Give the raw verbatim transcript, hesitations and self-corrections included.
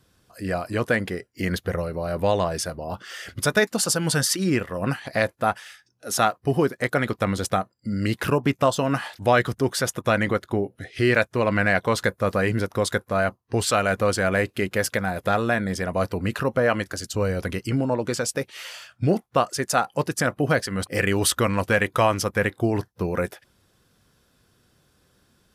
ja jotenkin inspiroivaa ja valaisevaa. Mutta sä teit tuossa semmoisen siirron, että sä puhuit eka niinku tämmöisestä mikrobitason vaikutuksesta, tai niinku, että kun hiiret tuolla menee ja koskettaa, tai ihmiset koskettaa ja pussailee toisiaan ja leikkii keskenään ja tälleen, niin siinä vaihtuu mikrobeja, mitkä sitten suojaa jotenkin immunologisesti. Mutta sit sä otit siinä puheeksi myös eri uskonnot, eri kansat, eri kulttuurit.